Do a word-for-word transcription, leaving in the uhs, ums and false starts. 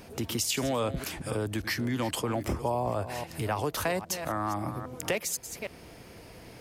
des questions euh, euh, de cumul entre l'emploi et la retraite, un texte